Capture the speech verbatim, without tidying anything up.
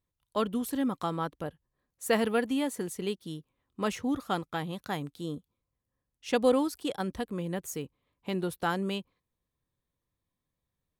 اور دوسرے مقامات پر سہروردیہ سلسلے کی مشہور خانقاہیں قائم کیں شب و روز کی انتھک محنت سے ہندوستان میں